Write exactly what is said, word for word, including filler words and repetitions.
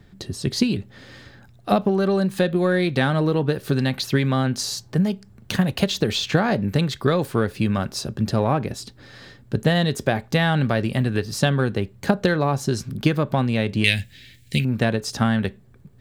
to succeed. Up a little in February, down a little bit for the next three months. Then they kind of catch their stride and things grow for a few months up until August. But then it's back down, and by the end of the December, they cut their losses and give up on the idea, thinking that it's time to